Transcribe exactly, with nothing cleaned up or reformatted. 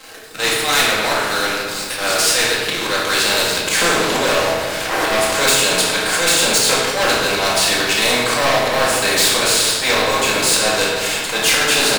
they find a marker and uh, say that he represented the true will of Christians, but Christians supported the Nazi regime. Karl Barth, the Swiss theologian, said that the churches